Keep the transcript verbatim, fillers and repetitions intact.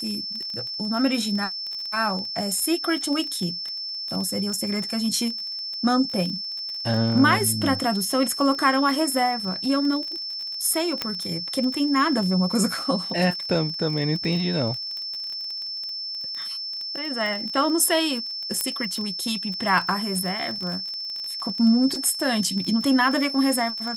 o nome original é Secret We Keep. Então, seria o segredo que a gente mantém. Ah. Mas, para tradução, eles colocaram a reserva. E eu não sei o porquê. Porque não tem nada a ver uma coisa com a outra. É, tam- também não entendi, não. Pois é. Então, eu não sei. Secret We Keep para a reserva ficou muito distante. E não tem nada a ver com reserva